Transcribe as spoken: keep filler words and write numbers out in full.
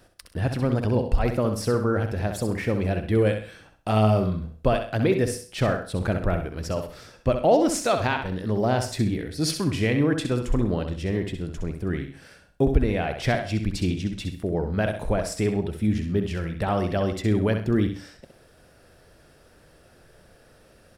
I had to run like a little Python server. I had to have someone show me how to do it. Um, but I made this chart, so I'm kind of proud of it myself. But all this stuff happened in the last two years. This is from January twenty twenty-one to January twenty twenty-three. OpenAI, ChatGPT, G P T four, MetaQuest, Stable Diffusion, Midjourney, DALL-E, DALL-E two, Web three.